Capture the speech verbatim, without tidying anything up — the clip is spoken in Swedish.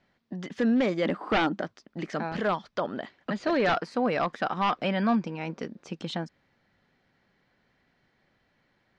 för mig är det skönt att liksom ja. prata om det. Men så är jag, så är jag också. Ha, är det någonting jag inte tycker känns